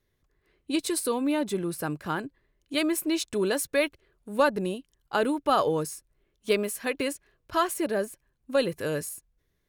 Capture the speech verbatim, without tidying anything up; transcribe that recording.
یہِ چھُ سومیاجُلو سمکھان ییٚمِس نِش ٹولس پٮ۪ٹھ وۄدنی اروپا اوس ییٚمِس ۂٹِس پھاسہِ رَز ؤلِتھ ٲس۔